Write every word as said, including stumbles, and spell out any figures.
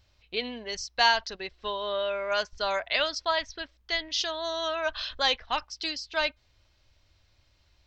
In this battle before us, our arrows fly swift and sure, like hawks to strike